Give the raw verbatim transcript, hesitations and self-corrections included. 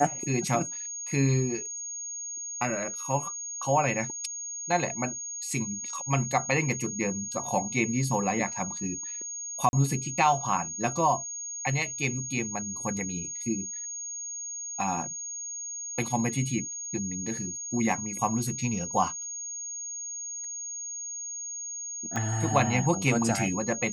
คือชาวคืออะไรเขาเขาอะไรนะนั่นแหละมันสิ่งมันกลับไปเล่นกับจุดเดิมของเกมที่โซลไลท์อยากทำคือความรู้สึกที่ก้าวผ่านแล้วก็อันนี้เกมทุกเกมมันควรจะมีคืออ่าเป็นคอมเพทิทีฟกึ่งหนึ่งก็คือกูอยากมีความรู้สึกที่เหนือกว่าทุกวันนี้พวกเกมมือถือมันจะเป็น